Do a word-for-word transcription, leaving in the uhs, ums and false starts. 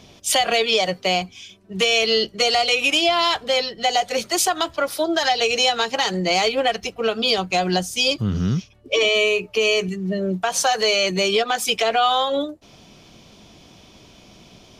se revierte del, de la alegría, del, de la tristeza más profunda a la alegría más grande. Hay un artículo mío que habla así, uh-huh. eh, que pasa de, de Yom HaZikaron